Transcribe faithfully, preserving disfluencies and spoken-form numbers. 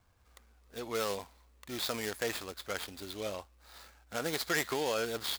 it will do some of your facial expressions as well. And I think it's pretty cool. It's